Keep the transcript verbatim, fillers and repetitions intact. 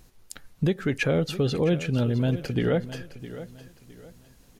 Dick Richards was originally meant to direct.